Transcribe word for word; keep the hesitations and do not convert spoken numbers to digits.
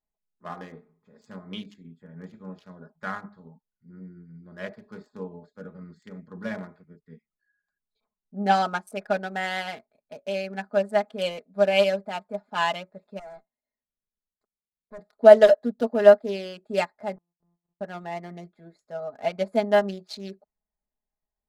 Vale, cioè, siamo amici, cioè, noi ci conosciamo da tanto, mm, non è che questo spero che non sia un problema anche per te. No, ma secondo me è è una cosa che vorrei aiutarti a fare perché per quello tutto quello che ti è accaduto secondo me non è giusto ed essendo amici